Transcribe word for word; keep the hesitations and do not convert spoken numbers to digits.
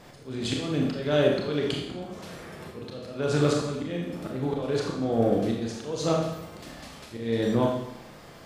Posición, entrega de todo el equipo, por tratar de hacer las cosas bien. Hay jugadores como Vinestrosa, que no